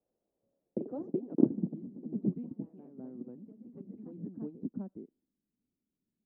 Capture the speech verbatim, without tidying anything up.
Because being a pacifist in today's working environment simply isn't going to cut it.